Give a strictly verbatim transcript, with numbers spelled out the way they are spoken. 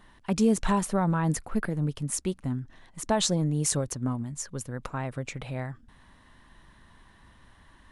Ideas pass through our minds quicker than we can speak them, especially in these sorts of moments, was the reply of Richard Hare.